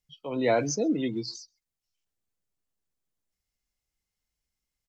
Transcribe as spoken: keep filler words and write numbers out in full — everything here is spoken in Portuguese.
Familiares e amigos.